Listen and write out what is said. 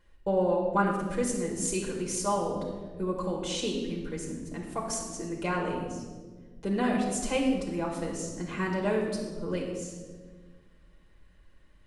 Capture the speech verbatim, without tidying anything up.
Or one of the prisoners secretly sold, who were called sheep in prisons and foxes in the galleys. The note is taken to the office and handed over to the police.